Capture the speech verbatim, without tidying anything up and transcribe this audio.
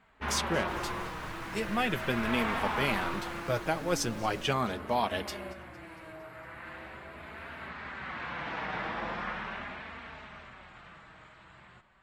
script. It might have been the name of a band, but that wasn't why John had bought it.